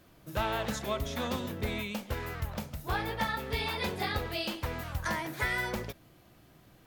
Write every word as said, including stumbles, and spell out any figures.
That is what you'll be. What about Finn and Dumpy? I'm happy.